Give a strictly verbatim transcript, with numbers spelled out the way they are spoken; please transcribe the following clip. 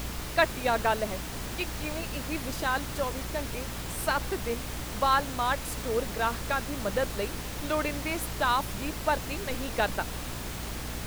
ਘਟੀਆ ਗੱਲ ਹੈ ਕਿ ਕਿਵੇਂ ਇਹ ਵਿਸ਼ਾਲ ਚੌਵੀ ਘੰਟੇ ਸੱਤ ਦਿਨ ਵਾਲਮਾਰਟ ਸਟੋਰ ਗ੍ਰਾਹਕਾਂ ਦੀ ਮਦਦ ਲਈ ਲੋੜੀਂਦੇ ਸਟਾਫ ਦੀ ਭਰਤੀ ਨਹੀਂ ਕਰਦਾ।